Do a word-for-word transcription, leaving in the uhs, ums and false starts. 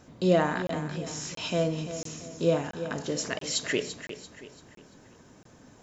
Yeah, and his hands, yeah, are just like straight.